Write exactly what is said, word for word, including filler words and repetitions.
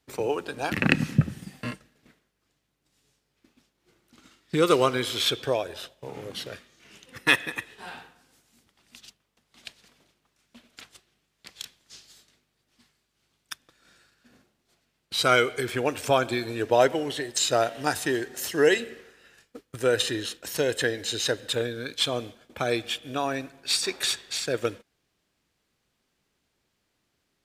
forward in that. The other one is a surprise, what will I say? So if you want to find it in your Bibles, it's uh, Matthew three, verses thirteen to seventeen, and it's on page nine sixty-seven.